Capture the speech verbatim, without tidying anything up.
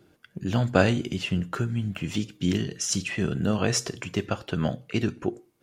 Lambaye est une commune du Vic-Bilh, située au nord-est du département et de Pau.